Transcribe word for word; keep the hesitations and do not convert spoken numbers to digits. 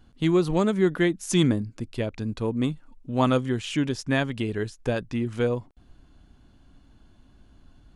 "He was one of your great seamen," the captain told me. "One of your shrewdest navigators, that d'Urville."